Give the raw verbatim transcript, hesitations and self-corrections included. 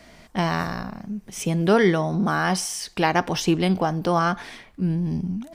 uh, siendo lo más clara posible en cuanto a um,